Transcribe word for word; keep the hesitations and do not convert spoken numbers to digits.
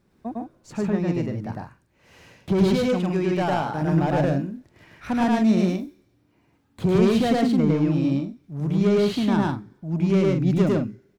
설명이 됩니다. 계시의 종교이다라는 말은 하나님이 계시하신 내용이 우리의 신앙, 우리의 믿음,